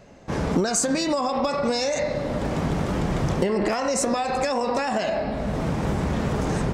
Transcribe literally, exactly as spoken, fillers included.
नस्बी मोहब्बत में इम्कान इस बात का होता है